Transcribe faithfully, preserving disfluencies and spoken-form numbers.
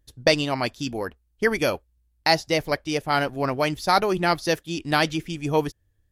banging on my keyboard. Here we go. S deflect D F H one of Wine Fasado, ich habe Sefki, Nige Fivi Hovis.